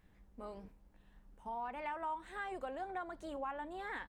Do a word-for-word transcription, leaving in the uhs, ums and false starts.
มึงพอได้แล้วร้องไห้อยู่กับเรื่องเดิมมากี่วันแล้วเนี่ย